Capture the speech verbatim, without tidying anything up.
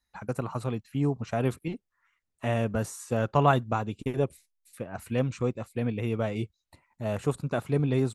الحاجات اللي حصلت فيه ومش عارف ايه. آه بس آه طلعت بعد كده في افلام، شويه افلام اللي هي بقى ايه، آه شفت انت افلام اللي هي